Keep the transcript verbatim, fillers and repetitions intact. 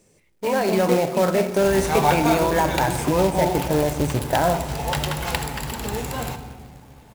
No, y lo mejor de todo es que te dio la paciencia que tú necesitabas.